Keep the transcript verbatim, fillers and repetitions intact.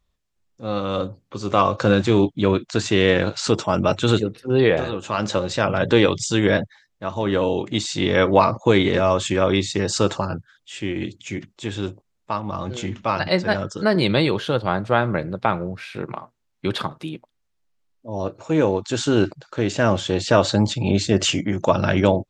呃，不知道，可能就有这些社团吧，就是有资源。都是有传承下来，对，有资源，然后有一些晚会也要需要一些社团去举，就是帮忙举嗯，那办哎，那这样子。那你们有社团专门的办公室吗？有场地吗？哦，会有就是可以向学校申请一些体育馆来用，